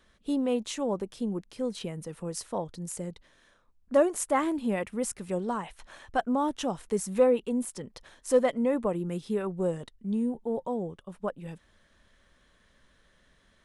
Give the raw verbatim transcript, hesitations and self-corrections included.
He made sure the king would kill Qianzhou for his fault and said, "Don't stand here at risk of your life, but march off this very instant so that nobody may hear a word, new or old, of what you have."